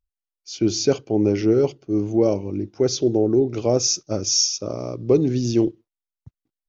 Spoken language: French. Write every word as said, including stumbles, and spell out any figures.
Ce serpent nageur peut voir les poissons dans l'eau grâce à sa bonne vision.